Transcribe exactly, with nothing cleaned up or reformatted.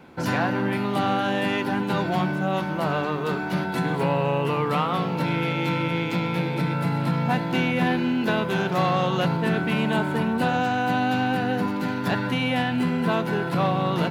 Scattering light and the warmth of love to all around me. At the end of it all, let there be nothing left. At the end of it all,